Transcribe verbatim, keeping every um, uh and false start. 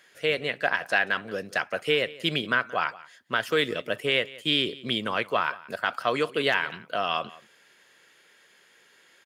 ประเทศเนี่ยก็อาจจะนำเงินจากประเทศที่มีมากกว่ามาช่วยเหลือประเทศที่มีน้อยกว่านะครับเขายกตัวอย่าง